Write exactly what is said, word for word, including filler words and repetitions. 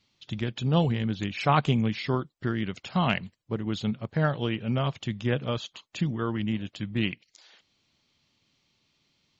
to get to know him is a shockingly short period of time, but it was an, apparently enough to get us to where we needed to be.